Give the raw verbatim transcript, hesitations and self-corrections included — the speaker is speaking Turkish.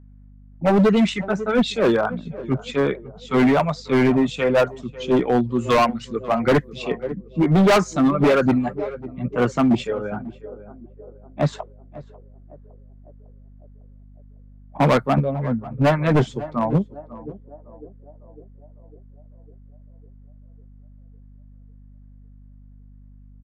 Ama bu dediğim şey mesela şey yani Türkçe söylüyor ama söylediği şeyler Türkçe olduğu zor anlaşılıyor falan, garip bir şey. Bir yaz sen onu bir ara dinle. Enteresan bir şey o yani. Neyse. Ama bak ben de ona bakmam. Ne, nedir Sultanoğlu?